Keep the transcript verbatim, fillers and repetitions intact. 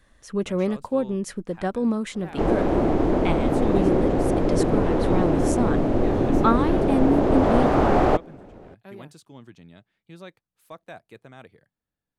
which are in accordance with the double motion of the Earth, and the ellipse it describes round the Sun. I am an alien. He went to school in Virginia. He was like, fuck that, get them out of here.